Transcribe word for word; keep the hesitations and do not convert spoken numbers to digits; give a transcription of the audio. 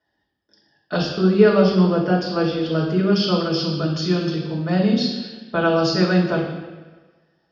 Estudia les novetats legislatives sobre subvencions i convenis per a la seva interpretació.